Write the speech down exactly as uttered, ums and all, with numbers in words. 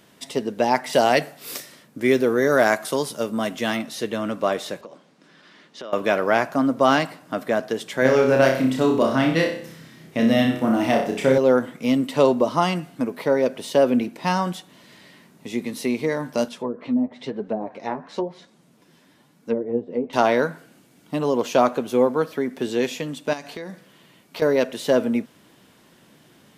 to the backside via the rear axles of my giant Sedona bicycle. So I've got a rack on the bike, I've got this trailer that I can tow behind it, and then when I have the trailer in tow behind, it'll carry up to seventy pounds. As you can see here, that's where it connects to the back axles. There is a tire and a little shock absorber, three positions back here, carry up to seventy pounds.